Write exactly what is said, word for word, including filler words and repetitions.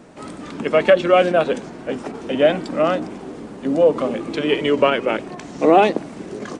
If I catch you riding at it again, right, you walk on it until you get your new bike back. All right?